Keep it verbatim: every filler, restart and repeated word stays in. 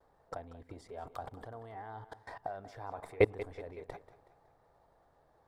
في سياقات متنوعة، مشارك في عدة مشاريع